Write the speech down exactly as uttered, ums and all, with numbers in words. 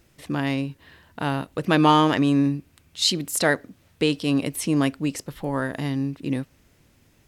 With my, uh, with my mom, I mean, she would start baking, it seemed like weeks before, and, you know,